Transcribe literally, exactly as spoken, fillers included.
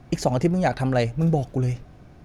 อีกสองอาทิตย์มึงอยากทำอะไรมึงบอกกูเลย